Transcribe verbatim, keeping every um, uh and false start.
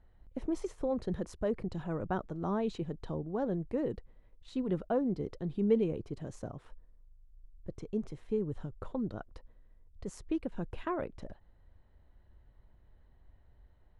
If Missus Thornton had spoken to her about the lie she had told, well and good. She would have owned it and humiliated herself. But to interfere with her conduct, to speak of her character...